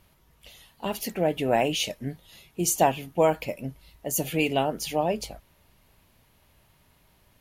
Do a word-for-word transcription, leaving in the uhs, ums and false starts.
After graduation, he started working as a freelance writer.